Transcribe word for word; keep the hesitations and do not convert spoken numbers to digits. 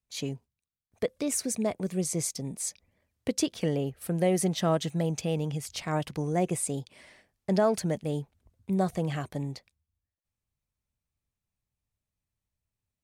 statue. But this was met with resistance, particularly from those in charge of maintaining his charitable legacy, and ultimately, nothing happened.